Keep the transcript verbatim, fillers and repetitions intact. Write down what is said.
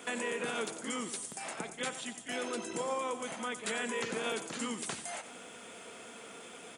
Canada Goose. I got you feeling bored with my Canada Goose.